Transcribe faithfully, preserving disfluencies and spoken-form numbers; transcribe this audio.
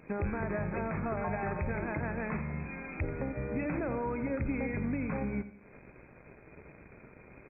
No matter how hard I try, you know you give me